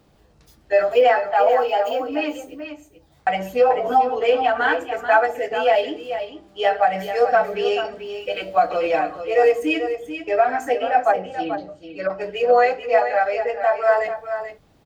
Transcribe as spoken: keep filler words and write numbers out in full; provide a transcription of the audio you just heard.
Pero mire, hasta hoy, a diez meses, apareció una hondureña más que estaba ese día ahí y apareció también el ecuatoriano. Quiere decir que van a seguir apareciendo. Y el objetivo es que a través de esta rueda de